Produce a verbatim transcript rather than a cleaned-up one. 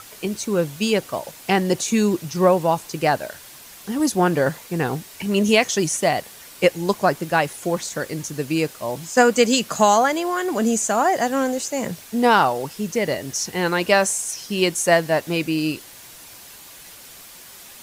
into a vehicle and the two drove off together. I always wonder, you know, I mean, he actually said it looked like the guy forced her into the vehicle. So did he call anyone when he saw it? I don't understand. No, he didn't. And I guess he had said that maybe